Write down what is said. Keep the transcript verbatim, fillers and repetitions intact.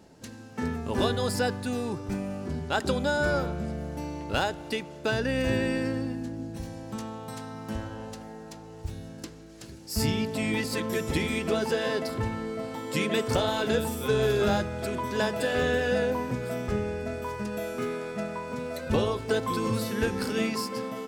Renonce à tout, à ton art, à tes palais. Si tu es ce que tu dois être, tu mettras le feu à toute la terre. Porte à tous le Christ